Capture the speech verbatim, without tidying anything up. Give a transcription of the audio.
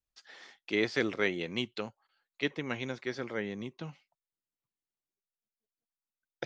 ¿Qué es el rellenito? ¿Qué te imaginas que es el rellenito?